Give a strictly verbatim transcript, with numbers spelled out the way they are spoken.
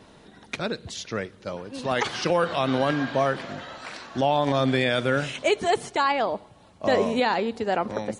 cut it straight, though. It's like short on one part, long on the other. It's a style. That, oh. Yeah, you do that on purpose.